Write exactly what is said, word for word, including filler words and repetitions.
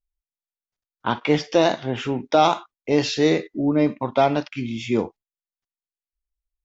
Aquesta resultà ésser una important adquisició.